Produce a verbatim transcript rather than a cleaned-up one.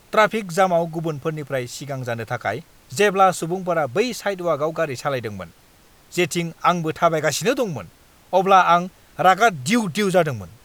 Traffic जामाव गुबुनफोरनिफ्राय सिगां जानो थाखाय जेब्ला सुबुंफोरा बै साइडवाकआव गारि सालायदोंमोन, जेथिं आंबो थाबायगासिनो दंमोन, अब्ला आं रागा दिउ-दिउ जादोंमोन।